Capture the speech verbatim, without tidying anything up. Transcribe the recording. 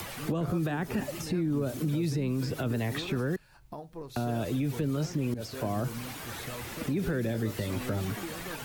Welcome back to uh, Musings of an Extrovert. Uh, you've been listening thus far. You've heard everything from